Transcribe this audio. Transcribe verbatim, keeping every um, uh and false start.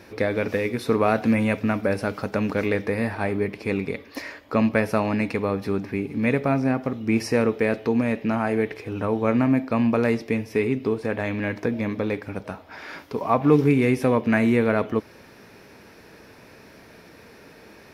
क्या करते हैं कि शुरुआत में ही अपना पैसा ख़त्म कर लेते हैं हाई बेट खेल के। कम पैसा होने के बावजूद भी मेरे पास यहाँ पर बीस हज़ार रुपया, तो मैं इतना हाई बेट खेल रहा हूँ, वरना मैं कम वाला स्पिन से ही दो से ढाई मिनट तक गेम प्ले करता। तो आप लोग भी यही सब अपनाइए। अगर आप लोग